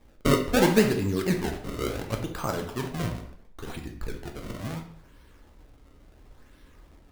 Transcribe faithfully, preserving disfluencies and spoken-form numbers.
upon visiting your interest at the cottage this morning, proceeded Clifton.